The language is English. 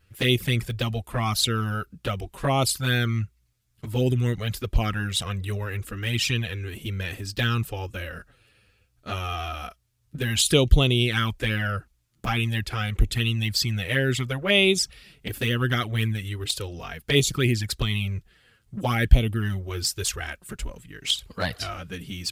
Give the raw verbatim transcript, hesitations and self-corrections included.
They think the double-crosser double-crossed them. Voldemort went to the Potters on your information, and he met his downfall there. Uh, there's still plenty out there biding their time, pretending they've seen the errors of their ways, if they ever got wind that you were still alive. Basically, he's explaining why Pettigrew was this rat for twelve years. Right. Uh, that he's